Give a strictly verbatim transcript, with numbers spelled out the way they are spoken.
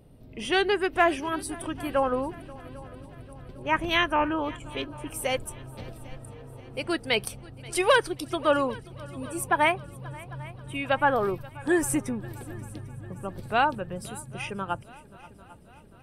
Je ne veux pas joindre ce truc qui est dans l'eau. Y a rien dans l'eau, tu fais une fixette. Écoute mec, tu vois un truc qui tombe dans l'eau, il disparaît, tu vas pas dans l'eau. C'est tout. Donc là on peut pas, bah bien sûr c'est le chemin rapide.